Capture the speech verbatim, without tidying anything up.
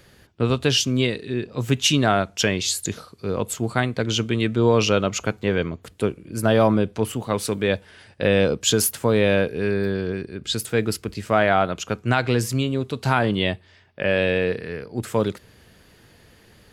no to też nie wycina część z tych odsłuchań, tak żeby nie było, że na przykład, nie wiem, kto, znajomy posłuchał sobie e, przez twoje, e, przez twojego Spotify'a, na przykład nagle zmienił totalnie e, utwory.